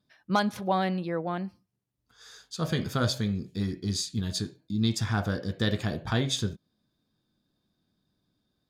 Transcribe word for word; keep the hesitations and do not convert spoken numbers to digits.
month one, year one? So I think the first thing is, is you know, to you need to have a, a dedicated page to